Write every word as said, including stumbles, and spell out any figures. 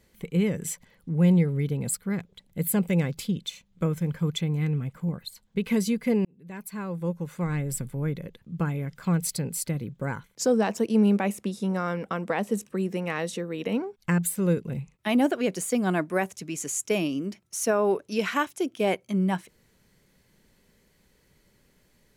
is when you're reading a script. It's something I teach, both in coaching and in my course. Because you can, that's how vocal fry is avoided, by a constant, steady breath. So that's what you mean by speaking on, on breath, is breathing as you're reading? Absolutely. I know that we have to sing on our breath to be sustained, so you have to get enough